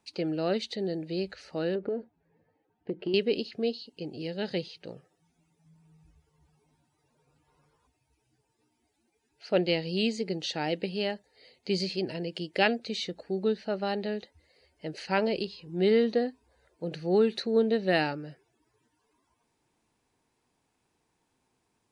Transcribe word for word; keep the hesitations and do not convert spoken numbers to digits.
ich dem leuchtenden Weg folge, begebe ich mich in ihre Richtung. Von der riesigen Scheibe her, die sich in eine gigantische Kugel verwandelt, empfange ich milde und wohltuende Wärme.